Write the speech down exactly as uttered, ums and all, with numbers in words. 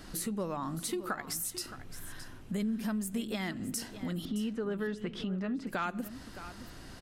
who belong to Christ. Then comes the end, when he delivers the kingdom to God the